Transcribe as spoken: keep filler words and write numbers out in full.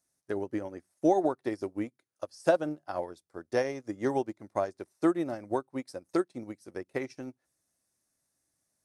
There will be only four workdays a week of seven hours per day. The year will be comprised of thirty-nine work weeks and thirteen weeks of vacation.